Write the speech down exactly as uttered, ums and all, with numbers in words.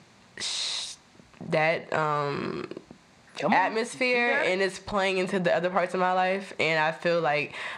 that um, atmosphere, and it's playing into the other parts of my life. And I feel like